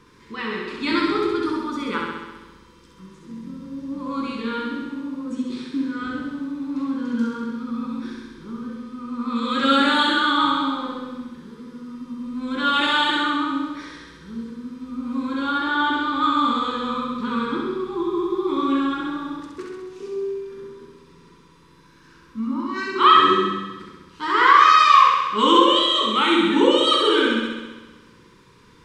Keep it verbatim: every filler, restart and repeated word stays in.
Ouais, ouais. Il y a un endroit où tu peux te reposer, là.